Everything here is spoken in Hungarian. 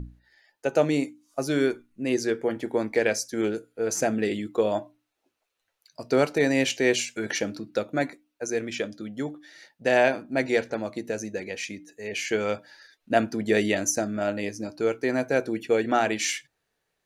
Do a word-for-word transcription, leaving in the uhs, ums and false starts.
Tehát ami az ő nézőpontjukon keresztül szemléljük a, a történést, és ők sem tudtak meg, ezért mi sem tudjuk, de megértem, akit ez idegesít, és nem tudja ilyen szemmel nézni a történetet, úgyhogy már is